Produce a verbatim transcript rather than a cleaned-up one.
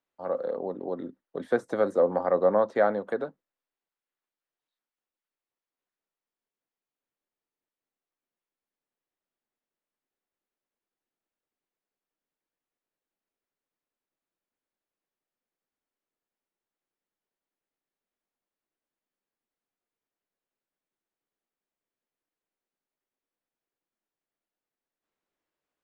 مهر وال وال والfestivals أو المهرجانات يعني وكده؟